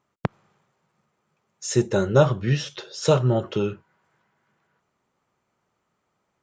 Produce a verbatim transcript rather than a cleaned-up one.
C'est un arbuste sarmenteux.